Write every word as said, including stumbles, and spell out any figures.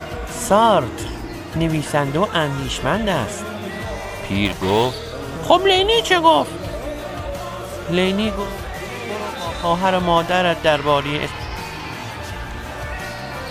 سارتر نویسنده و اندیشمند است. پیر گفت خب لینی چه گفت؟ لینی گفت برو با خواهر مادرت درباره